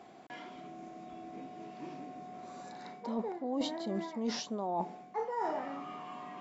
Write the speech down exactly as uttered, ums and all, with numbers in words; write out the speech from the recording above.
допустим смешно